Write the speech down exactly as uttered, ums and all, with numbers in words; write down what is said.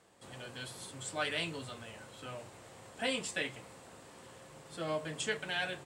You know, there's some slight angles on there. So, painstaking. So I've been chipping at it.